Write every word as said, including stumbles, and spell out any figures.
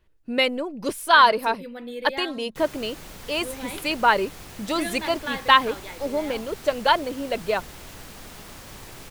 ਮੈਨੂੰ ਗੁੱਸਾ ਆ ਰਿਹਾ ਹੈ ਅਤੇ ਲੇਖਕ ਨੇ ਇਸ ਹਿੱਸੇ ਬਾਰੇ ਜੋ ਜ਼ਿਕਰ ਕੀਤਾ ਹੈ ਉਹ ਮੈਨੂੰ ਚੰਗਾ ਨਹੀਂ ਲੱਗਿਆ।